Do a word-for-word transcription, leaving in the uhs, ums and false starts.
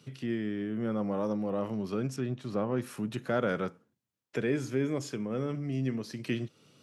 que eu e minha namorada morávamos antes, a gente usava iFood, cara, era três vezes na semana, mínimo, assim, que a gente